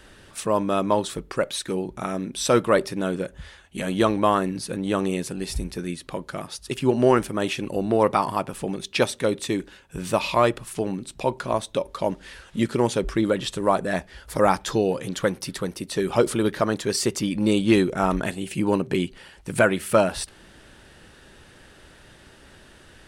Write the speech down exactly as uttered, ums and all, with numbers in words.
from uh, Molesford Prep School. Um, so great to know that, you know, young minds and young ears are listening to these podcasts. If you want more information or more about high performance, just go to the high performance podcast dot com. You can also pre-register right there for our tour in twenty twenty-two. Hopefully we're coming to a city near you, um, and if you want to be the very first